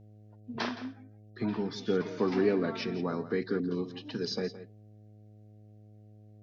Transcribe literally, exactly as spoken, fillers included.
Pingle stood for re-election while Baker moved to the Cypress Party.